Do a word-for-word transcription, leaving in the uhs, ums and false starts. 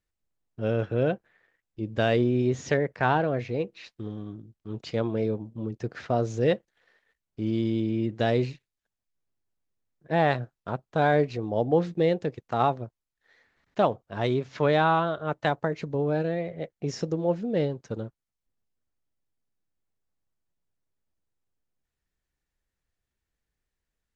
Aham. E daí cercaram a gente, não, não tinha meio muito o que fazer. E daí, é, à tarde, maior movimento que tava. Então, aí foi a, até a parte boa era é, isso do movimento, né?